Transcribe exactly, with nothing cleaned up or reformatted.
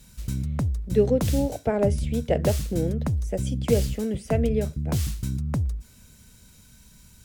De retour par la suite à Dortmund, sa situation ne s'améliore pas.